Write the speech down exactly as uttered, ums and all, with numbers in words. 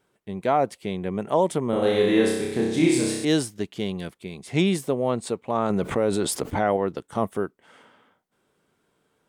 in God's kingdom, and ultimately it is because Jesus is the King of Kings. He's the one supplying the presence, the power, the comfort,